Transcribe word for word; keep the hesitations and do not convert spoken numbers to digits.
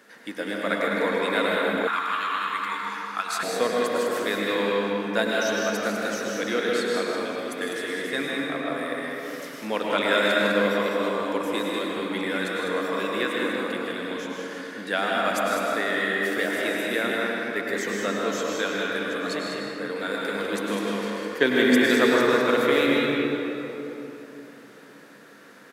Y también para que coordinara un apoyo económico al sector que está sufriendo daños bastante superiores a los del Ministerio sigue diciendo. Habla de mortalidades por debajo del uno por ciento y movilidades por debajo del diez por ciento. Aquí tenemos ya bastante fehaciente de que esos datos realmente no son así. Pero una vez que hemos visto que el Ministerio se ha puesto de perfil,